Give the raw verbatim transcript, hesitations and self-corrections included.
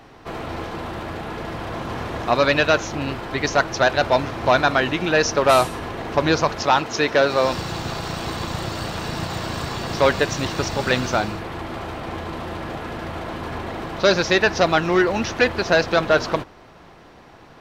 Aber wenn ihr das, wie gesagt, zwei, drei Baum, Bäume einmal liegen lässt oder von mir aus auch zwanzig, also sollte jetzt nicht das Problem sein. So, also seht jetzt einmal null Unsplit, das heißt wir haben da jetzt komplett